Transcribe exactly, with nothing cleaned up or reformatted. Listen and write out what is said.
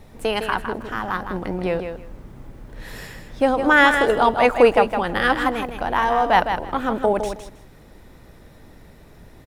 จริงค่ะภาระมันเยอะเยอะมากคือเราไปคุยกับหัวหน้าแผนกก็ได้ว่าแบบต้องทำโอที